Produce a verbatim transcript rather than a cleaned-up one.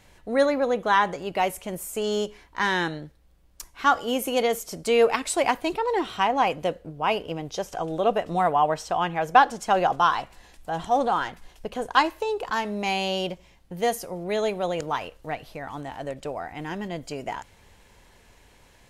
Really, really glad that you guys can see um, how easy it is to do. Actually, I think I'm going to highlight the white even just a little bit more while we're still on here. I was about to tell y'all bye, but hold on, because I think I made this really, really light right here on the other door, and I'm going to do that.